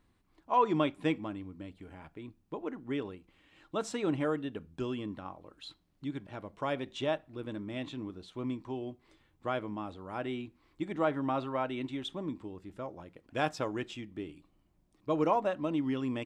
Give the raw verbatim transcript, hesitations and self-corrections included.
Oh, you might think money would make you happy, but would it really? Let's say you inherited a billion dollars. You could have a private jet, live in a mansion with a swimming pool, drive a Maserati. You could drive your Maserati into your swimming pool if you felt like it. That's how rich you'd be. But would all that money really make